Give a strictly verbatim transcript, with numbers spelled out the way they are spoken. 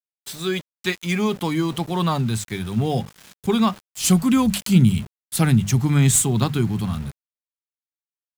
続いているというところなんですけれども、これが食糧危機にさらに直面しそうだということなんです。